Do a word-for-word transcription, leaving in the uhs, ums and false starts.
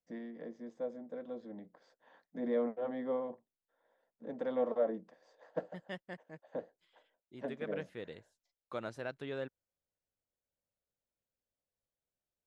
Sí, ahí sí estás entre los únicos. Diría un amigo, entre los raritos. ¿Y tú qué Mentiras. prefieres? ¿Conocer a tu yo del